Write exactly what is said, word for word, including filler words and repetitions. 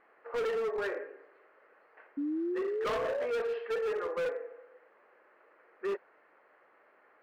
pulling away. There's got to be a stripping away.